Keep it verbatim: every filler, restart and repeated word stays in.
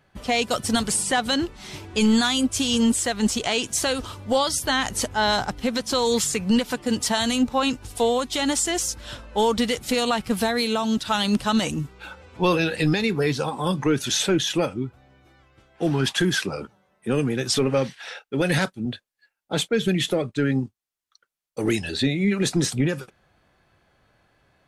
Okay, got to number seven in nineteen seventy-eight. So was that uh, a pivotal, significant turning point for Genesis, or did it feel like a very long time coming? Well, in, in many ways, our, our growth was so slow, almost too slow. You know what I mean? It's sort of a, when it happened, I suppose when you start doing arenas, you, you listen, listen, you never